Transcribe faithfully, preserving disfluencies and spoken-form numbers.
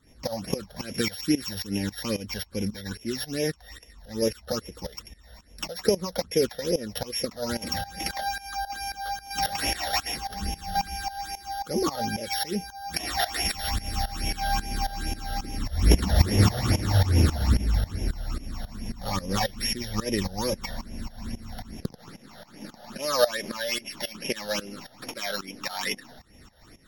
don't put that big fuses in there, probably just put a bigger fuse in there, and it works perfectly. Let's go hook up to a trailer and tow something around. Come on, Betsy. Alright, she's ready to work. Alright, my H D camera battery died.